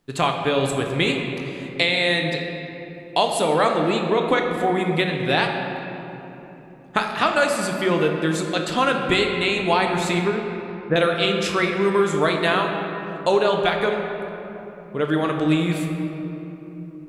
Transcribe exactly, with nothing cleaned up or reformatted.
to talk Bills with me. And also around the league, real quick before we even get into that, how, how nice does it feel that there's a ton of big name wide receiver that are in trade rumors right now? Odell Beckham, whatever you want to believe.